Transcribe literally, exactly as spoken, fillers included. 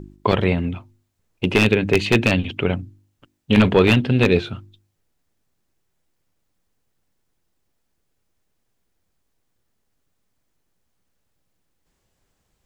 corriendo. Y tiene treinta y siete años, Turán. Yo no podía entender eso.